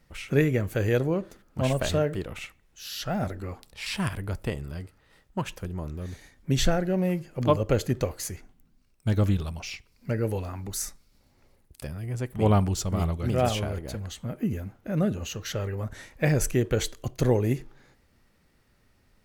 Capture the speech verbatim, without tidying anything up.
Régen fehér volt, most manapság fehér, piros. Sárga. Sárga, tényleg. Most, hogy mondod. Mi sárga még? A budapesti a... taxi. Meg a villamos. Meg a volánbusz. Tényleg ezek mi? Volánbusz a válogatja. Válogatja most már. Igen, nagyon sok sárga van. Ehhez képest a troli